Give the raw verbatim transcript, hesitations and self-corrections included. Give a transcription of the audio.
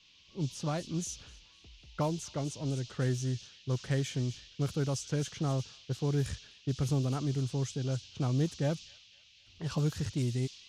Und zweitens, ganz, ganz andere crazy Location. Ich möchte euch das zuerst schnell, bevor ich die Person dann nicht mehr vorstelle, schnell mitgeben. Ich habe wirklich die Idee,